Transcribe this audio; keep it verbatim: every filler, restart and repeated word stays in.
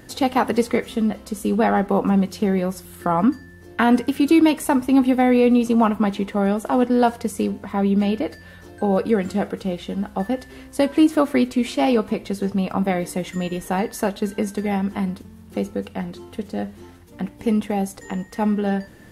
Check out the description to see where I bought my materials from. And if you do make something of your very own using one of my tutorials, I would love to see how you made it or your interpretation of it. So please feel free to share your pictures with me on various social media sites such as Instagram and Facebook and Twitter and Pinterest and Tumblr